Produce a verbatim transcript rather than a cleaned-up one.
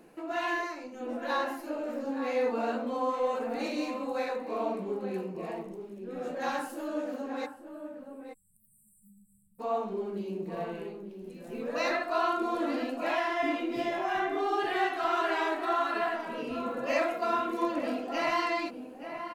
Vem nos braços do meu amor, vivo eu como ninguém. Nos braços do meu amor, como ninguém. Vivo eu como ninguém, meu amor, agora, agora. Vivo eu como ninguém.